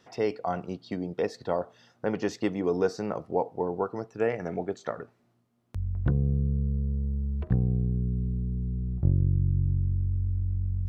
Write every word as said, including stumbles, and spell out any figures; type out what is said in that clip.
take on EQing bass guitar. Let me just give you a listen of what we're working with today, and then we'll get started.